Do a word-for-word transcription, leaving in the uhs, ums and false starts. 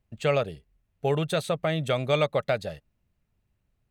ଅଞ୍ଚଳରେ, ପୋଡ଼ୁଚାଷ ପାଇଁ ଜଙ୍ଗଲ କଟାଯାଏ ।